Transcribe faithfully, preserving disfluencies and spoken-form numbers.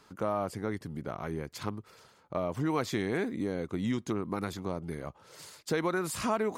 가 생각이 듭니다. 아, 예, 참, 아, 훌륭하신, 예, 그 이웃들 만나신 것 같네요. 자, 이번에는 사육삼